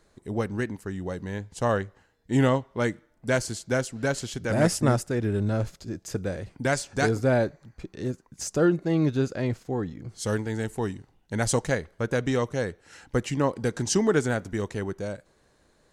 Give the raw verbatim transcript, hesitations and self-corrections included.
it wasn't written for you, white man. Sorry. You know, like that's just, that's that's the shit that that's not me. Stated enough t- today. That's that is that it, certain things just ain't for you. Certain things ain't for you, and that's okay. Let that be okay. But you know, the consumer doesn't have to be okay with that.